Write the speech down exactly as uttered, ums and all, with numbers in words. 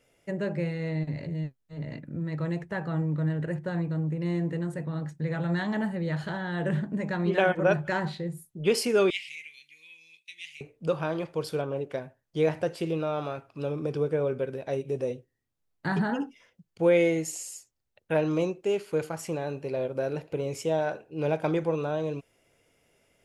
Siento que eh, me conecta con, con el resto de mi continente, no sé cómo explicarlo. Me dan ganas de viajar, de Y la caminar por las verdad, calles. yo he sido viajero, yo viajé dos años por Sudamérica. Llegué hasta Chile nada más, no me me tuve que volver de ahí, desde ahí. Y Ajá. pues realmente fue fascinante, la verdad, la experiencia no la cambio por nada en el mundo.